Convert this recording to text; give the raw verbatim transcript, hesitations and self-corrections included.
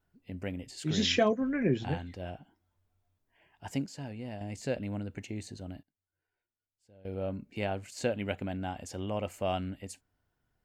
in bringing it to screen. He's a showrunner, isn't he? And uh, I think so. Yeah, he's certainly one of the producers on it. So um, yeah, I certainly recommend that. It's a lot of fun. It's